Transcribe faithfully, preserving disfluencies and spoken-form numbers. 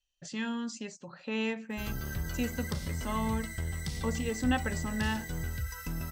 si es tu jefe, si es tu profesor o si es una persona